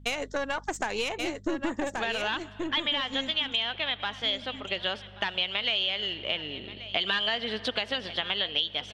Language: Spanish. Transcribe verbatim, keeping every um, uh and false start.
Esto no, pues está bien, esto no, pues está ¿verdad? Bien. Ay, mira, yo tenía miedo que me pase eso porque yo también me leí el, el, el manga de Jujutsu Kaisen, o sea, ya me lo leí, ya